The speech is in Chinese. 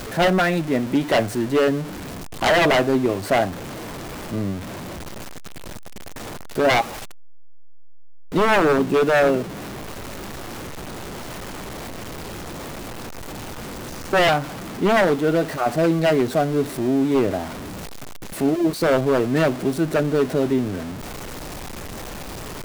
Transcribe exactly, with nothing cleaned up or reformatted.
开慢一点比赶时间还要来得友善。嗯，对啊，因为我觉得，对啊，因为我觉得卡车应该也算是服务业啦，服务社会，没有不是针对特定人。